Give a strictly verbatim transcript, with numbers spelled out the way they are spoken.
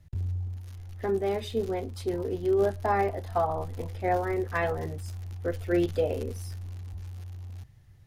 From there she went to Ulithi Atoll in Caroline Islands for three days.